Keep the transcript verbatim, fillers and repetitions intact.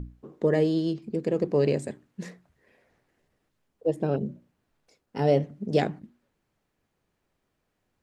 Por ahí yo creo que podría ser. Está bueno. A ver, ya.